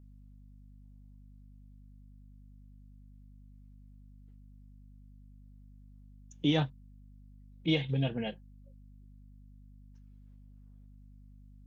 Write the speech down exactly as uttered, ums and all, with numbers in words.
Iya, iya, benar benar.